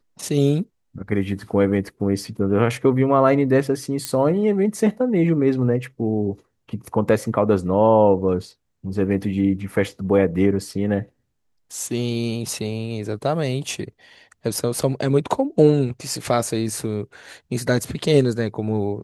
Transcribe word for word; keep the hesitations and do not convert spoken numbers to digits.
Sim. Não acredito que um evento com esse tanto. Eu acho que eu vi uma line dessa assim só em evento sertanejo mesmo, né? Tipo, que acontece em Caldas Novas, nos eventos de, de festa do boiadeiro, assim, né? Sim, sim, exatamente. É, são- são- é muito comum que se faça isso em cidades pequenas, né? Como